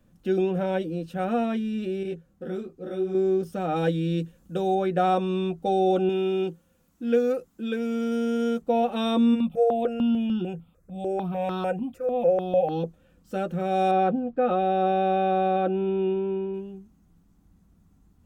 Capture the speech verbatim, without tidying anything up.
จึงให้ใช้หรือหรือใส่โดยดำกลลือลือก็อำพลโวหารชอบสถานการณ์